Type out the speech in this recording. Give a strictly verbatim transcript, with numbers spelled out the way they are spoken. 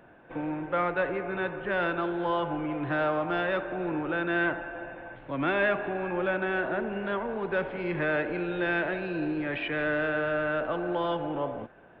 بعد إذ نجانا الله منها وما يكون لنا وما يكون لنا أن نعود فيها إلا أن يشاء الله رب